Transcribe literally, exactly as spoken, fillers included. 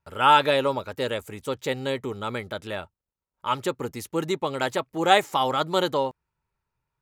राग आयलो म्हाका त्या रॅफरीचो चेन्नय टुर्नामेंटांतल्या. आमच्या प्रतिस्पर्धी पंगडाच्या पुराय फावराद मरे तो.